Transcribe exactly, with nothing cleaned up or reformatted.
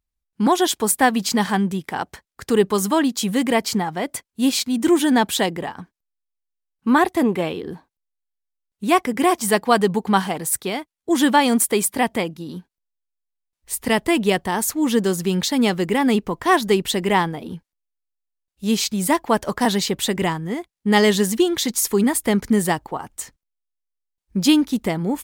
Możesz postawić na handicap, który pozwoli ci wygrać nawet, jeśli drużyna przegra. Martingale. Jak grać zakłady bukmacherskie, używając tej strategii? Strategia ta służy do zwiększenia wygranej po każdej przegranej. Jeśli zakład okaże się przegrany, należy zwiększyć swój następny zakład. Dzięki temu